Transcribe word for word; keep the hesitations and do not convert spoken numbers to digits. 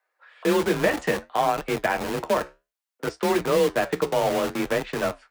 It was invented on a badminton court. The story goes that pickleball was the invention of